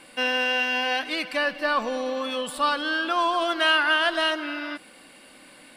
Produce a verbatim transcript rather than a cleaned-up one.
ملائكته يصلون على النبي